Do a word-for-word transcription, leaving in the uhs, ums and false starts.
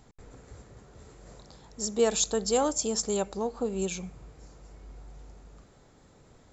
сбер что делать если я плохо вижу